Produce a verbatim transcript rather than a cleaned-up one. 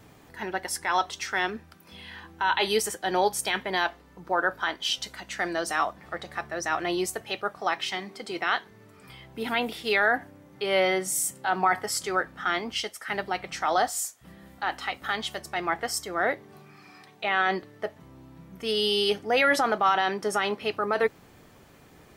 kind of like a scalloped trim. Uh, I use this, an old Stampin' Up! Border punch to cut, trim those out, or to cut those out, and I use the paper collection to do that. Behind here is a Martha Stewart punch. It's kind of like a trellis uh, type punch, but it's by Martha Stewart. And the, the layers on the bottom, design paper, Mother